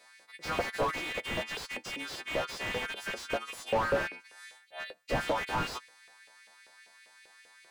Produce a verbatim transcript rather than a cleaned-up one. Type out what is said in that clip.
Accountability, again, just continues to be outstanding with this kind of format. Uh, definitely awesome.